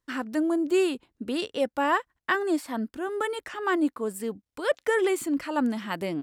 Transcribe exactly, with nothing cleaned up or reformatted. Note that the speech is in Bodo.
हाबदोंमोन दि बे एपआ आंनि सानफ्रोमबोनि खामानिखौ जोबोद गोरलैसिन खालामनो हादों।